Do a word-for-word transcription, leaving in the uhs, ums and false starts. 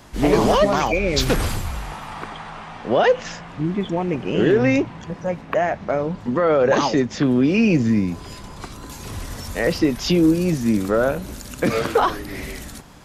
What? Wow. What? You just won the game. Really? Just like that, bro. Bro, that wow. shit too easy. That shit too easy, bro.